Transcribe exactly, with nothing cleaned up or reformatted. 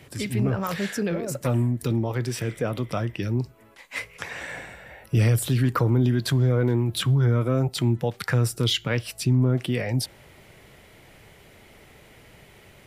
Das ich bin immer, am Anfang zu nervös. Dann, dann mache ich das heute auch total gern. Ja, herzlich willkommen, liebe Zuhörerinnen und Zuhörer, zum Podcast Das Sprechzimmer G eins.